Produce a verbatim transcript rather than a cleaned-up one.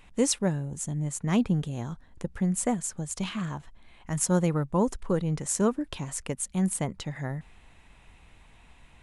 This rose and this nightingale the princess was to have, and so they were both put into silver caskets and sent to her.